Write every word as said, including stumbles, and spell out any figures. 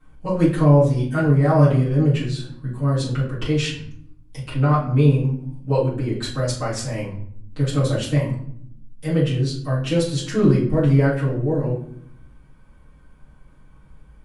What we call the unreality of images requires interpretation. It cannot mean what would be expressed by saying, "There's no such thing." Images are just as truly part of the actual world